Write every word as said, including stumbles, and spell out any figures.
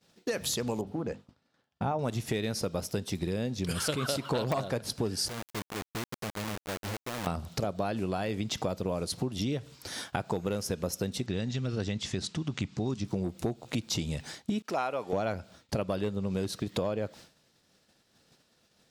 Deve ser uma loucura. Há uma diferença bastante grande, mas quem se coloca à disposição o trabalho lá é vinte e quatro horas por dia, a cobrança é bastante grande, mas a gente fez tudo o que pôde com o pouco que tinha. E, claro, agora, trabalhando no meu escritório,